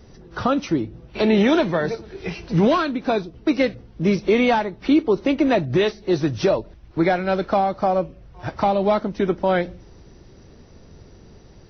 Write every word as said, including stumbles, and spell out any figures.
country in the universe. One, because we get these idiotic people thinking that this is a joke. We got another call. Caller, caller, welcome to The Point.